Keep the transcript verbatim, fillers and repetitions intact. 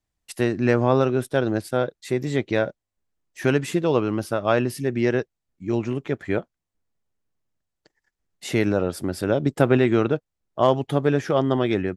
İşte levhaları gösterdi. Mesela şey diyecek ya, şöyle bir şey de olabilir. Mesela ailesiyle bir yere yolculuk yapıyor. Şehirler arası mesela. Bir tabela gördü. Aa, bu tabela şu anlama geliyor.